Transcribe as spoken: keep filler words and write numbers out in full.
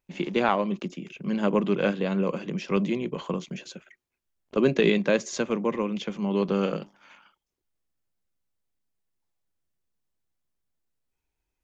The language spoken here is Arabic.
في ايديها عوامل كتير، منها برضو الاهل. يعني لو اهلي مش راضيين يبقى خلاص مش هسافر. طب انت ايه، انت عايز تسافر بره ولا انت شايف الموضوع ده؟